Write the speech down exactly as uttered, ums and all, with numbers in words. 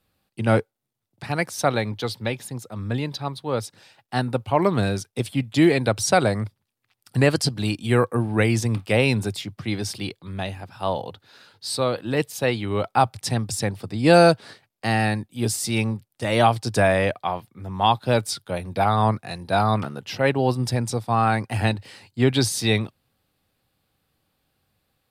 you know, panic selling just makes things a million times worse. And the problem is, if you do end up selling, inevitably you're erasing gains that you previously may have held. So let's say you were up ten percent for the year and you're seeing day after day of the markets going down and down and the trade wars intensifying, and you're just seeing